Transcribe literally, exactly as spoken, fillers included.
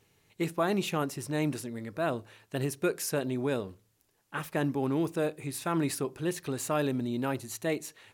If by any chance his name doesn't ring a bell, then his book certainly will. Afghan-born author whose family sought political asylum in the United States